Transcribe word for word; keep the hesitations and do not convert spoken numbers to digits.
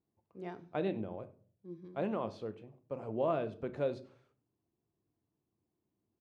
Yeah. I didn't know it. Mm-hmm. I didn't know I was searching, but I was, because